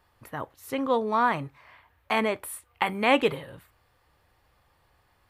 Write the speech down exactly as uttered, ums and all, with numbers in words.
It's that single line, and it's a negative.